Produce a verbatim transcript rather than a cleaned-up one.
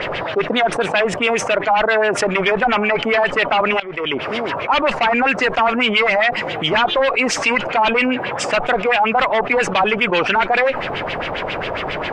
इतनी एक्सरसाइज की सरकार से निवेदन हमने किया है, चेतावनियां भी दे ली। अब फाइनल चेतावनी ये है, या तो इस शीतकालीन सत्र के अंदर ओपीएस बहाली की घोषणा करे